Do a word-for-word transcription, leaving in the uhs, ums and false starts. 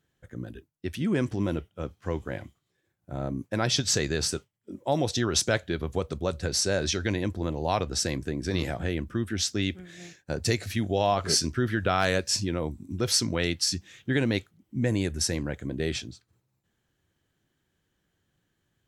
recommend it. If you implement a, a program, um, and I should say this, that almost irrespective of what the blood test says, you're going to implement a lot of the same things anyhow. Hey, improve your sleep, mm-hmm. uh, take a few walks, improve your diet, you know, lift some weights. You're going to make many of the same recommendations.